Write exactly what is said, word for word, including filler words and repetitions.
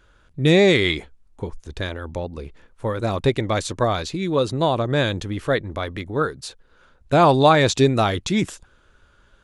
"Nay," quoth the tanner boldly, for, thou taken by surprise, he was not a man to be frightened by big words. "Thou liest in thy teeth."